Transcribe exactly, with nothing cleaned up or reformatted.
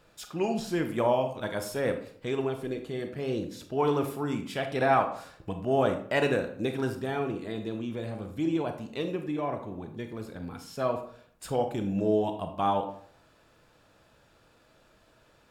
Exclusive, y'all. Like I said, Halo Infinite campaign, spoiler free. Check it out. My boy, editor, Nicholas Downey. And then we even have a video at the end of the article with Nicholas and myself talking more about